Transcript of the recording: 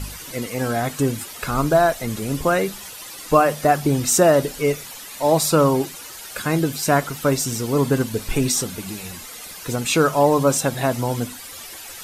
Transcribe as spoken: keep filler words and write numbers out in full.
and interactive combat and gameplay. But that being said, it also kind of sacrifices a little bit of the pace of the game. Because I'm sure all of us have had moments